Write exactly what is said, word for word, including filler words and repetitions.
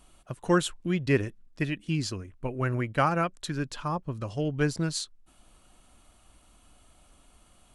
Of course, we did it, did it easily, but when we got up to the top of the whole business,